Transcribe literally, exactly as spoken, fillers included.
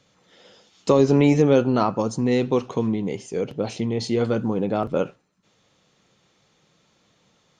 Doeddwn i ddim yn nabod neb o'r cwmni neithiwr, felly wnes i yfed mwy nag arfer.